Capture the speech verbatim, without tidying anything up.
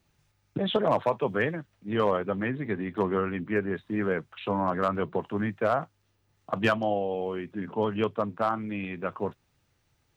Penso che hanno fatto bene. Io è da mesi che dico che le Olimpiadi estive sono una grande opportunità. Abbiamo gli ottanta anni da cortile